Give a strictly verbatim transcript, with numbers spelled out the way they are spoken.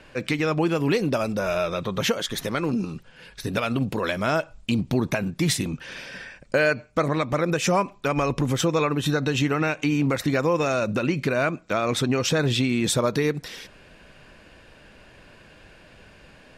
Què hi ha de bo i de dolent davant de, de tot això? És que estem en un, estem davant d'un problema importantíssim. Eh, parlem d'això amb el professor de la Universitat de Girona i investigador de, de l'ICRA, el senyor Sergi Sabater.